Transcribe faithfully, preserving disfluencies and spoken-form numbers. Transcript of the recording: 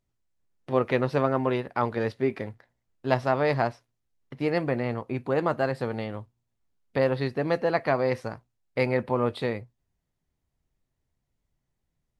porque no se van a morir aunque les piquen. Las abejas tienen veneno y pueden matar ese veneno, pero si usted mete la cabeza en el poloché,